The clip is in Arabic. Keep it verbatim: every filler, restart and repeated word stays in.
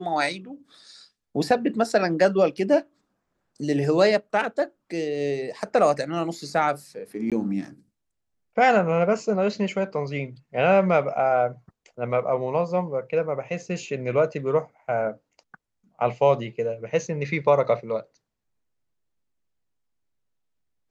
مواعيده، وثبت مثلا جدول كده للهوايه بتاعتك، حتى لو هتعملها نص ساعه في اليوم يعني. فعلا انا بس ناقصني شويه تنظيم. يعني انا لما ابقى لما ابقى منظم كده ما بحسش ان الوقت بيروح على الفاضي كده، بحس ان في بركه في الوقت.